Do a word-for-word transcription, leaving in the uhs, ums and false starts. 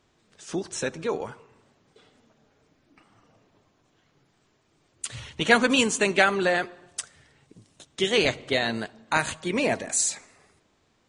Fortsätt gå. Ni kanske minns den gamle greken Arkimedes.